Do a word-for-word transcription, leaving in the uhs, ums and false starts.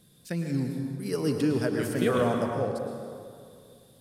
saying you really do have your finger on the pulse.